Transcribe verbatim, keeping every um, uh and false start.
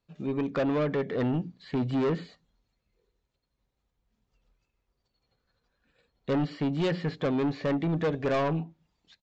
we will convert it in C G S. In C G S system, in centimeter gram